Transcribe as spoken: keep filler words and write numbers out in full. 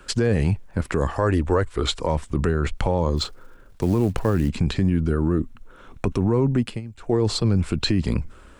Next day, after a hearty breakfast off the bear's paws, the little party continued their route, but the road became toilsome and fatiguing,